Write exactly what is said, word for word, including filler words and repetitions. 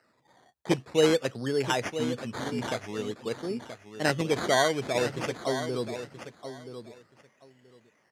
could play it like really high speed and see stuff really quickly. And I think Asar was always just like a little bit, just like a little bit.